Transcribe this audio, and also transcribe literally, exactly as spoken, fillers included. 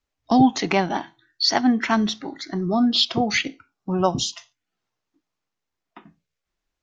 Altogether, seven transports and one storeship were lost.